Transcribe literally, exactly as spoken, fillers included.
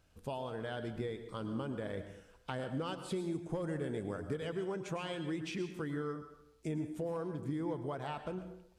fallen at Abbey Gate on Monday. I have not seen you quoted anywhere. Did everyone try and reach you for your informed view of what happened?